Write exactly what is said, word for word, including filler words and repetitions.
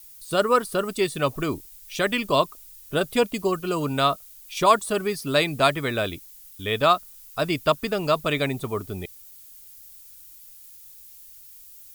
Server serve చేసినప్పుడు, shuttle కాక్ ప్రత్యర్థి కోర్టులో ఉన్న షార్ట్ సర్వీస్ లైన్ దాటి వెళ్ళాలి, లేదా అది తప్పిదంగా పరిగణించబడుతుంది.